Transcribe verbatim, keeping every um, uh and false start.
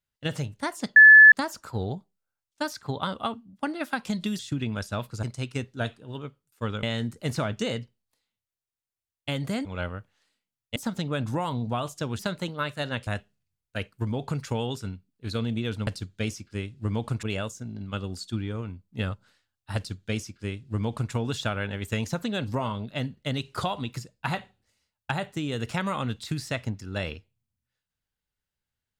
And I think, that's a, that's cool. That's cool. I, I wonder if I can do shooting myself because I can take it like a little bit further. And and so I did. And then whatever. And something went wrong whilst there was something like that. And I had like remote controls and it was only me. There was no, I had to basically remote control else in, in my little studio. And, you know, I had to basically remote control the shutter and everything. Something went wrong. And, and it caught me because I had, I had the, uh, the camera on a two second delay.